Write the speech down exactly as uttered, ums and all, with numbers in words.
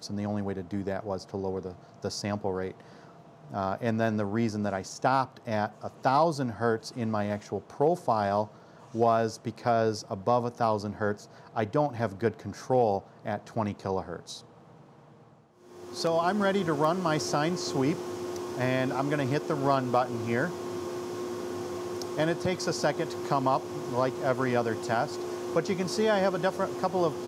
And the only way to do that was to lower the, the sample rate. Uh, and then the reason that I stopped at one thousand hertz in my actual profile was because above one thousand hertz, I don't have good control at twenty kilohertz. So I'm ready to run my sine sweep, and I'm going to hit the run button here. And it takes a second to come up like every other test. But you can see I have a different couple of